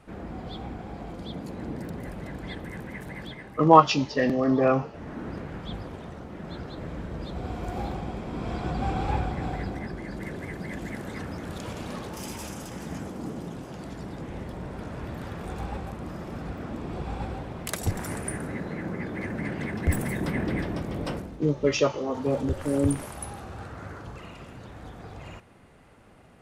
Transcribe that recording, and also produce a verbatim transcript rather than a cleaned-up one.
I'm watching ten window. I'm gonna push up a little bit in between.